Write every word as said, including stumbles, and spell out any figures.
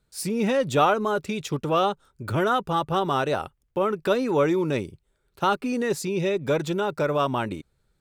સિંહે જાળમાંથી છૂટવા, ઘણા ફાંફા માર્યા, પણ કંઈ વળ્યું નહિ, થાકીને સિંહે ગર્જના કરવા માંડી.